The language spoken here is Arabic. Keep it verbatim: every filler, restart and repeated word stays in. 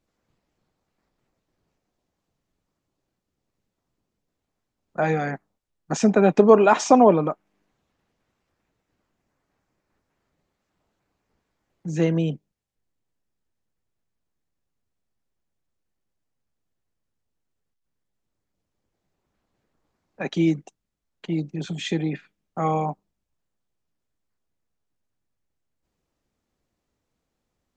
ايوه ايوه. بس انت تعتبره الاحسن ولا لا؟ زي مين؟ اكيد. اكيد يوسف الشريف. اه.